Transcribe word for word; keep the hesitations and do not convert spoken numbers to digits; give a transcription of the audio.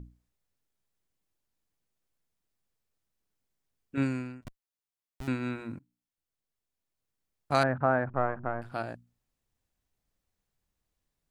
うん。うん。はいはいはいはいはい。